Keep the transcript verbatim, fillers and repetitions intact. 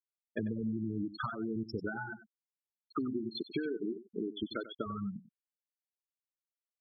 And then, you know, you tie into that food insecurity, which you touched on